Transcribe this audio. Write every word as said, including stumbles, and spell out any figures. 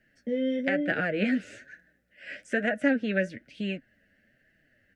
mm-hmm. at the audience. So that's how he was, he